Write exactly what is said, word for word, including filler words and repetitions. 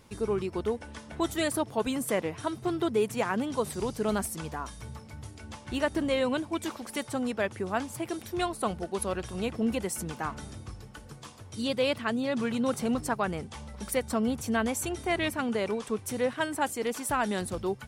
을 올리고도 호주에서 법인세를 한 푼도 내지 않은 것으로 드러났습니다. 이 같은 내용은 호주 국세청이 발표한 세금 투명성 보고서를 통해 공개됐습니다. 이에 대해 다니엘 물리노 재무차관은 국세청이 지난해 싱텔을 상대로 조치를 한 사실을 시사하면서도